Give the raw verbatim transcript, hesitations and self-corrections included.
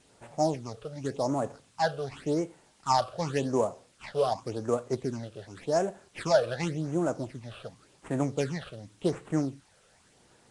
France doit obligatoirement être adossée à un projet de loi, soit un projet de loi économique et social, soit une révision de la Constitution. C'est donc pas juste une question